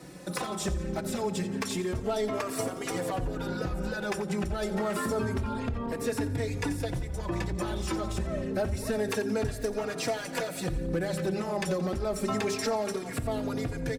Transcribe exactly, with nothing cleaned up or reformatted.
I told you, I told you, she the right one for me. If I wrote a love letter, would you write one for me? Anticipate the sexy walk in your body structure. Every sentence administered wanna try and cuff you, but that's the norm though. My love for you is strong though. You find one even pick